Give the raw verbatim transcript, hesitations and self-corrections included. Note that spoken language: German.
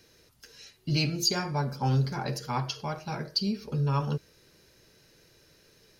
Lebensjahr war Graunke als Radsportler aktiv und nahm